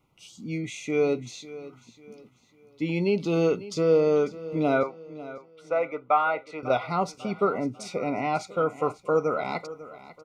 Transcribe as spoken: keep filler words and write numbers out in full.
you should, do you need to, to you know, say goodbye to the housekeeper and, and ask her for further access?